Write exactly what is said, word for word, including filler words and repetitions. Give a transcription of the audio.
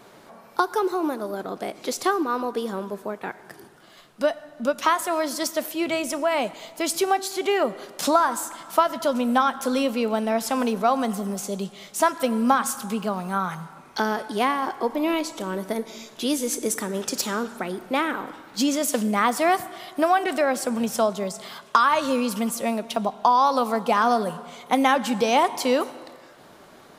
I'll come home in a little bit. Just tell Mom we'll be home before dark. But, but Passover is just a few days away. There's too much to do. Plus, Father told me not to leave you when there are so many Romans in the city. Something must be going on. Uh, yeah, open your eyes, Jonathan. Jesus is coming to town right now. Jesus of Nazareth? No wonder there are so many soldiers. I hear he's been stirring up trouble all over Galilee. And now Judea, too?